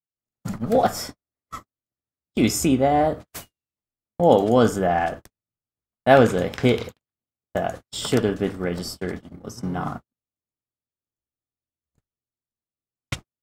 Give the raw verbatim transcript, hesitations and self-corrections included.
What? Did you see that? What was that? That was a hit that should have been registered and was not.